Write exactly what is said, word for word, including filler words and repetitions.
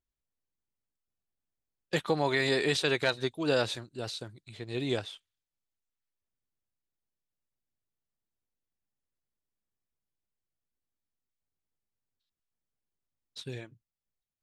Es como que ella le que articula las, las ingenierías. Sí.